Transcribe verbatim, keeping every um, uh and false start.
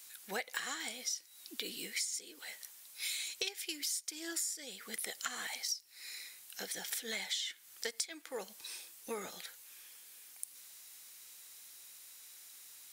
What eyes do you see with? If you still see with the eyes of the flesh, the temporal world,